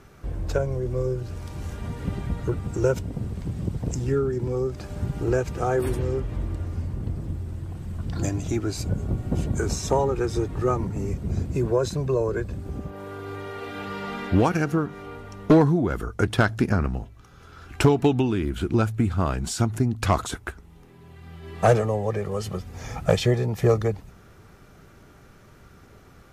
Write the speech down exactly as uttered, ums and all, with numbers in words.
Tongue removed, left ear removed, left eye removed. And he was as solid as a drum. He, he wasn't bloated. Whatever or whoever attacked the animal, Topol believes it left behind something toxic. I don't know what it was, but I sure didn't feel good.